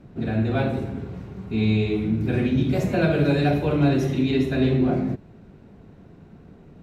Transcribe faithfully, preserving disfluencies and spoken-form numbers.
Gran debate. Eh, ¿reivindica esta la verdadera forma de escribir esta lengua?